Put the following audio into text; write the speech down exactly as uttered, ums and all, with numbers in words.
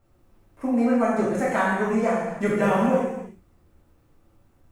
พรุ่งนี้เป็นวันหยุดราชการรู้หรือยังหยุดยาวด้วย